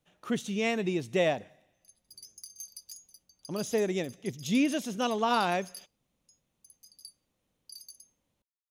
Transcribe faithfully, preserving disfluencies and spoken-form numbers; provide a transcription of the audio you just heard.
Christianity is dead. I'm going to say that again. If, if Jesus is not alive,